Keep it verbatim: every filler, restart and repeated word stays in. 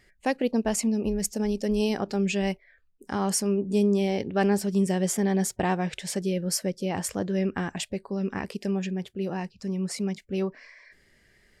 Fakt pri tom pasívnom investovaní to nie je o tom, že som denne dvanásť hodín zavesená na správach, čo sa deje vo svete a sledujem a, a špekulujem a aký to môže mať vplyv a aký to nemusí mať vplyv.